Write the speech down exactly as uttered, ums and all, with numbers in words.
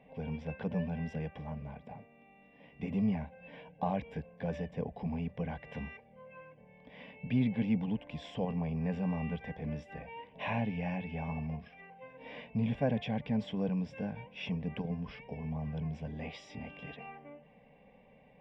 çocuklarımıza, kadınlarımıza yapılanlardan. Dedim ya, artık gazete okumayı bıraktım. Bir gri bulut ki sormayın ne zamandır tepemizde. Her yer yağmur. Nilüfer açarken sularımızda, şimdi dolmuş ormanlarımıza leş sinekleri.